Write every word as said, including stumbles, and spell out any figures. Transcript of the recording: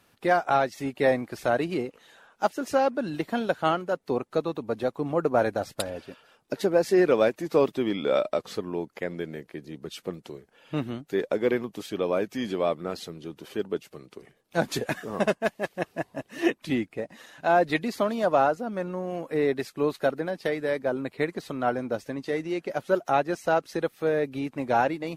क्या आज सी क्या इनकसारी है। अफजल साहब लिखन लखान दा तुर कदों तो बजा कोई मुढ़ बारे दस पाया जी। अच्छा वैसे रवायती तौर ते भी अक्सर लोग कहंदे ने कि जी बचपन तो है ते अगर इनू तुसी रवायती जवाब ना समझो तो फिर बचपन तो है। अच्छा ठीक है। जिड्डी सोहनी आवाज आ मैनू ए डिस्कलोज कर देना चाहिए है, गल नखेड़ के सुनने वाले दस देनी चाहिए है कि अफजल आजिज साहब सिर्फ गीत निगार ही नहीं